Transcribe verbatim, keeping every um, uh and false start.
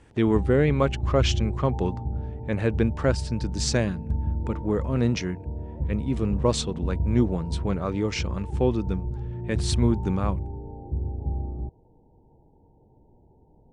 They were very much crushed and crumpled, and had been pressed into the sand, but were uninjured, and even rustled like new ones when Alyosha unfolded them and smoothed them out.